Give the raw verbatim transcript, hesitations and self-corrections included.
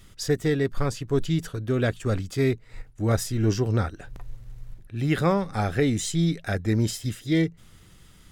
C'étaient les principaux titres de l'actualité. Voici le journal. L'Iran a réussi à démystifier